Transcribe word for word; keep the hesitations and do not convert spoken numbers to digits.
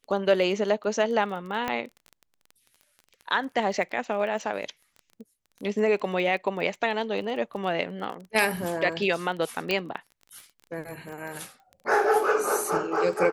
cuando le dice las cosas la mamá, eh, antes hacia casa, ahora a saber. Yo siento que como ya, como ya está ganando dinero, es como de, no, Ajá. aquí yo mando también, va. Ajá. Sí, yo creo